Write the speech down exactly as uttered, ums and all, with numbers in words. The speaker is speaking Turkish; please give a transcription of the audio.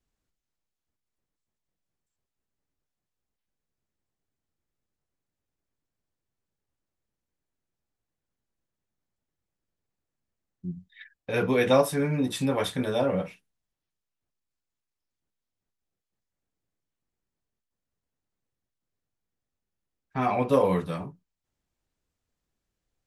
E, bu Eda Sevim'in içinde başka neler var? Ha, o da orada.